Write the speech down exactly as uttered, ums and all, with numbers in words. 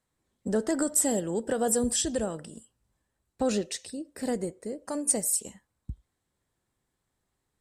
Do tego celu prowadzą trzy drogi: pożyczki, kredyty, koncesje.